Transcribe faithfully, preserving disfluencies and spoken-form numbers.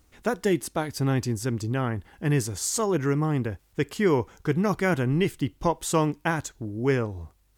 That dates back to nineteen seventy-nine and is a solid reminder The Cure could knock out a nifty pop song at will.